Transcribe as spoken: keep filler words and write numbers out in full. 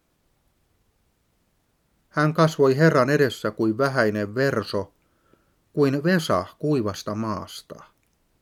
Hän kasvoi Herran edessä kuin vähäinen verso, kuin vesa kuivasta maasta.